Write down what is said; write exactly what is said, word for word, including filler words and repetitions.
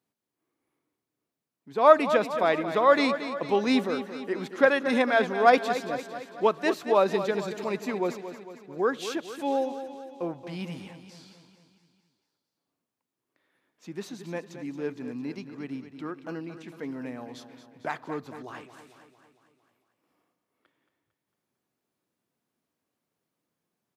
He was already justified. He was already a believer. It was credited to him as righteousness. What this was in Genesis twenty-two was worshipful obedience. See, this is meant to be lived in the nitty-gritty, dirt underneath your fingernails, back roads of life.